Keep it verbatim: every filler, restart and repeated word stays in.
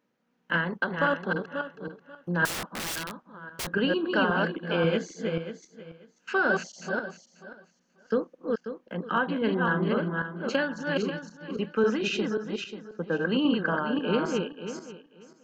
and a purple. Now, the green card is first. So, an ordinary number tells you the position. So, the green card is